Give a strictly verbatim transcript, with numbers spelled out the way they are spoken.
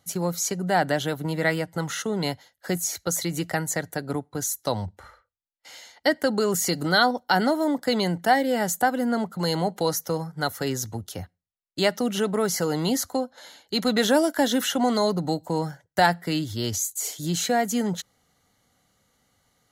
его всегда, даже в невероятном шуме, хоть посреди концерта группы «Стомп». Это был сигнал о новом комментарии, оставленном к моему посту на Фейсбуке. Я тут же бросила миску и побежала к ожившему ноутбуку. Так и есть. Еще один